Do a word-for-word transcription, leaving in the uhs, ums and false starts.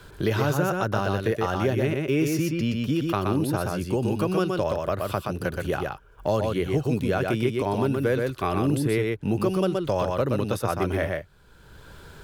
لہٰذا عدالت عالیہ نے اے سی ٹی کی قانون سازی کو مکمل طور پر ختم کر دیا اور یہ حکم دیا کہ یہ کامن ویلتھ قانون سے مکمل طور پر متصادم ہے۔